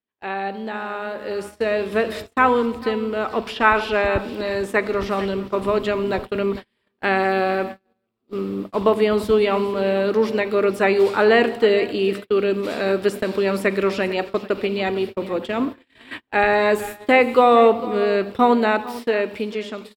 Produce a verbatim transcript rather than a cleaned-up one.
na, w całym tym obszarze zagrożonym powodzią, na którym obowiązują różnego rodzaju alerty i w którym występują zagrożenia podtopieniami i powodzią. Z tego ponad pięćdziesiąt